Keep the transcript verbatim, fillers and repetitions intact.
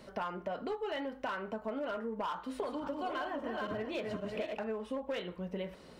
ottanta. Dopo gli anni ottanta, quando l'hanno rubato, sono dovuta tornare al trentatré dieci perché avevo solo quello come telefono.